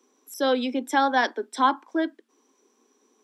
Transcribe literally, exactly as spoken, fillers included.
So you could tell that the top clip